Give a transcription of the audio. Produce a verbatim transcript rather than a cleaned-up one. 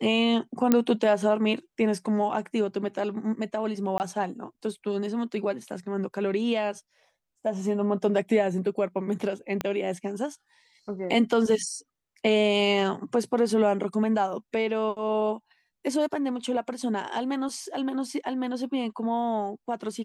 eh, cuando tú te vas a dormir, tienes como activo tu metal- metabolismo basal, ¿no? Entonces tú en ese momento igual estás quemando calorías, estás haciendo un montón de actividades en tu cuerpo mientras en teoría descansas. Ok. Entonces, eh, pues por eso lo han recomendado, pero eso depende mucho de la persona. Al menos, al menos, al menos se piden como cuatro